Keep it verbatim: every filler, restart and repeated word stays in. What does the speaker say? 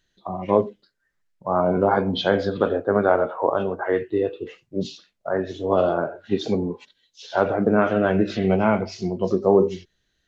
أعراض، والواحد مش عايز يفضل يعتمد على الحقن والحاجات ديت والحبوب. عايز اللي هو جسمه. ساعات بحب إن أنا أعتمد على جسم المناعة، بس الموضوع بيطول